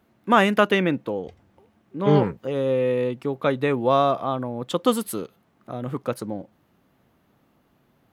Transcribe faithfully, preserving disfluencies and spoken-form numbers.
まあエンターテインメントの、うんえー業界ではあのちょっとずつあの復活も